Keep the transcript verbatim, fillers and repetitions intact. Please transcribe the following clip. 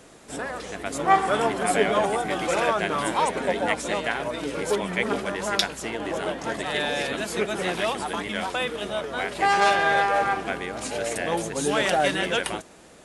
La façon dont les travailleurs ont été traités, c'est totalement inacceptable. Et ce qu'on fait qu'on va laisser partir des emplois de qualité comme ça, pour donner leur... Ouais, pour A V A, ça, c'est... Oui, au Canada.